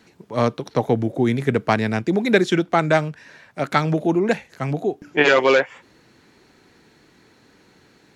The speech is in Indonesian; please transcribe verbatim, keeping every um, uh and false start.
uh, toko buku ini ke depannya nanti. Mungkin dari sudut pandang uh, Kang Buku dulu deh, Kang Buku. Iya, boleh.